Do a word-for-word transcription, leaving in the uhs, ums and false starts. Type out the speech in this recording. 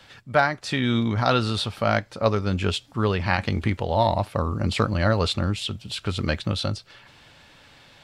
back to how does this affect, other than just really hacking people off, or and certainly our listeners, just because it makes no sense.